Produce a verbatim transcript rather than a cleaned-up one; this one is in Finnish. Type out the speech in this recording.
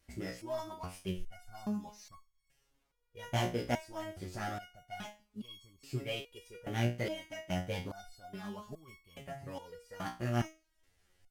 myös vahvasti tässä hahmossa. Ja täytyy tässä vaiheessa sanoa, että tämä Jason Sudeikis, joka näyttelee tätä Ted Lassoa, on aivan huikea tässä roolissa.